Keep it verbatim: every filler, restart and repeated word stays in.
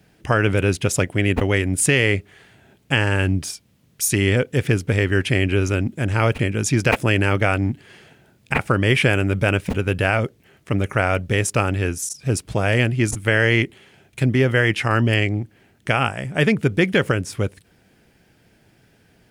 part of it is just like we need to wait and see and see if his behavior changes and, and how it changes. He's definitely now gotten affirmation and the benefit of the doubt from the crowd based on his his play. And he's very, can be a very charming guy. I think the big difference with